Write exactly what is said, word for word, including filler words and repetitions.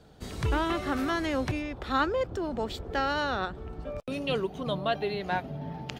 아, 간만에 여기 밤에 또 멋있다. 교육열 높은 엄마들이 막